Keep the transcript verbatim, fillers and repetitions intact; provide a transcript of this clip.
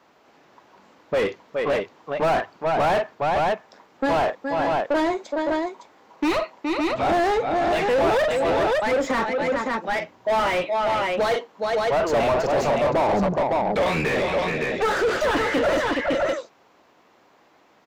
Wait, wait, wait, wait, what? What? What? What? What? What? What? What? What? Hmm? Hmm? What? What? What is happening? What is happening? Why? Why? What? What? What? Someone to tell someone about. ¿Dónde? ¿Dónde?